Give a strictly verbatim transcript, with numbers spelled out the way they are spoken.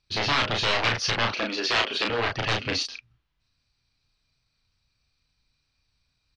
seaduse ja võrdse kohtlemise seaduse nõuete täitmist.